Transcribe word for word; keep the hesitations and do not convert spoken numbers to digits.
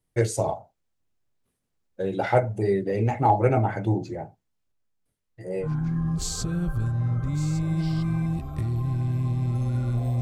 غير صعب لحد، لان احنا عمرنا محدود يعني. آه، seventy-eight